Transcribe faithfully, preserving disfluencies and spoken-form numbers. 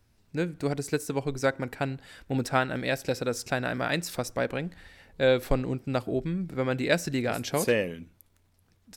ne, du hattest letzte Woche gesagt, man kann momentan einem Erstklässler das kleine eins mal eins Fass beibringen, äh, von unten nach oben, wenn man die erste Liga das anschaut. Zählen.